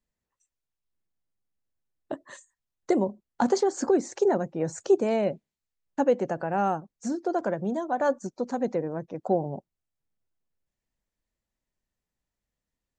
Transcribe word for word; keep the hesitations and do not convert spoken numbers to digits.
でも、私はすごい好きなわけよ。好きで食べてたから、ずっとだから見ながらずっと食べてるわけ、コーンを。